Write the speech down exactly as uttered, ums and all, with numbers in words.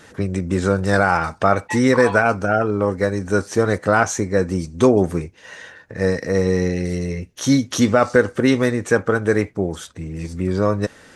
Quindi bisognerà partire da- dall'organizzazione classica di dove, eh, eh, chi, chi va per prima inizia a prendere i posti. Bisogna